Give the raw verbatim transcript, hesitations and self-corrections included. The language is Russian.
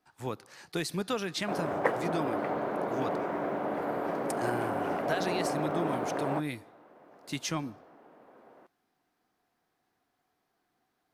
Вот. То есть мы тоже чем-то ведомы. Вот. Даже если мы думаем, что мы течем